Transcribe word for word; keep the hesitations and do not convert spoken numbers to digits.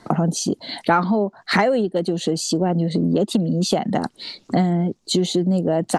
早上起。然后还有一个就是习惯就是也挺明显的，嗯、呃，就是那个早